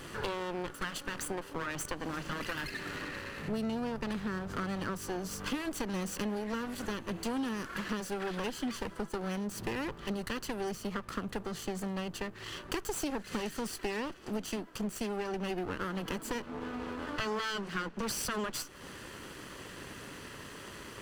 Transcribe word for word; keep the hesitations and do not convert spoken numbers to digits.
in Flashbacks in the Forest of the North Eldra. We knew we were going to have Anna and Elsa's parents in this, and we loved that Iduna has a relationship with the wind spirit, and you got to really see how comfortable she is in nature. Get to see her playful spirit, which you can see really maybe where Anna gets it. I love how there's so much